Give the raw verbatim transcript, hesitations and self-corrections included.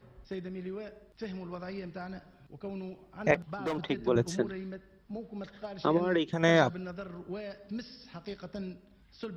سيد أمير اللواء فهموا الوضعية متاعنا وكونه عندنا একদম ঠিক বলেছেন। আমার এখানে